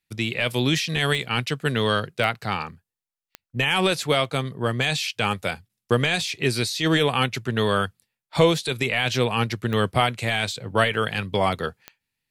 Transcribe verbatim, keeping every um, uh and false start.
the evolutionary entrepreneur dot com. Now let's welcome Ramesh Dantha. Ramesh is a serial entrepreneur, host of the Agile Entrepreneur podcast, a writer and blogger.